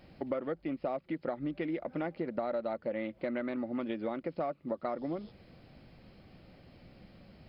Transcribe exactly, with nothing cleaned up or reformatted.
बर वक्त इंसाफ की फराहमी के लिए अपना किरदार अदा करें। कैमरामैन मोहम्मद रिजवान के साथ वकार गुमन।